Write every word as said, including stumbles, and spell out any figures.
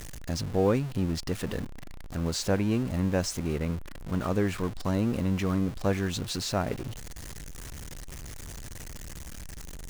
As a boy, he was diffident, and was studying and investigating when others were playing and enjoying the pleasures of society.